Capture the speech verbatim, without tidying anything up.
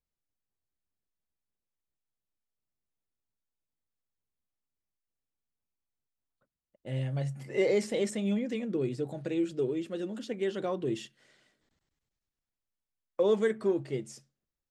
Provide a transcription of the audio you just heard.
É, mas esse, esse tem um e tem dois. Eu comprei os dois, mas eu nunca cheguei a jogar o dois. Overcooked.